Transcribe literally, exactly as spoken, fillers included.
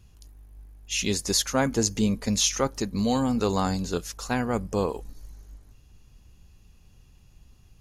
She is described as being constructed more on the lines of Clara Bow.